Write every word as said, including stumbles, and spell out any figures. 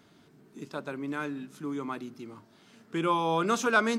esta terminal fluvio-marítima. Pero no solamente